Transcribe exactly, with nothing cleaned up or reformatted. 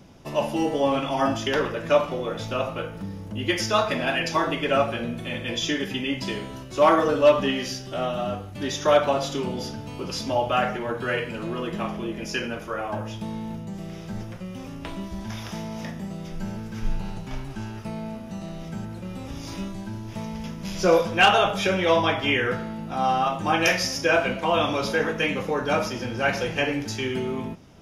a full-blown armchair with a cup holder and stuff, but you get stuck in that and it's hard to get up and, and, and shoot if you need to. So I really love these, uh, these tripod stools with a small back. They work great and they're really comfortable. You can sit in them for hours. So now that I've shown you all my gear, uh, my next step and probably my most favorite thing before dove season is actually heading to